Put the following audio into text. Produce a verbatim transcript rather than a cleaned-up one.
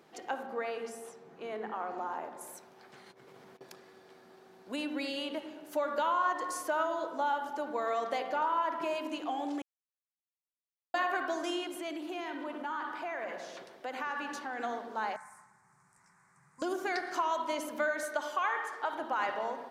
of grace in our lives. We read, "For God so loved the world that God gave the only whoever believes in him would not perish, but have eternal life." Luther called this verse the heart of the Bible